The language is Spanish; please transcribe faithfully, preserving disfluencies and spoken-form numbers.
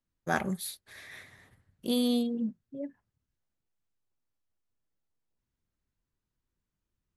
darnos. Y